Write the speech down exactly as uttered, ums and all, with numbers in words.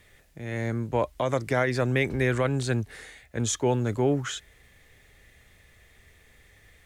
um, but other guys are making their runs and, and scoring the goals.